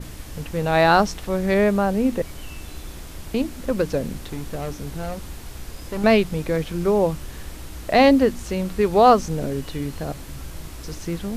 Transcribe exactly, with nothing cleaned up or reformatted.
And when I asked for her money, they, it was only two thousand pounds. They made me go to law, and it seemed there was no two thousand to settle.